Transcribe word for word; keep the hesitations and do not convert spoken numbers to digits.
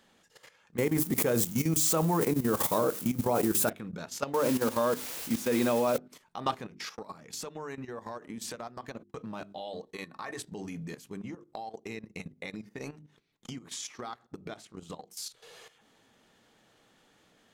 Maybe it's because you, somewhere in your heart, you brought your second best. Somewhere in your heart, you said, you know what, I'm not going to try. Somewhere in your heart, you said, I'm not going to put my all in. I just believe this. When you're all in in anything, you extract the best results.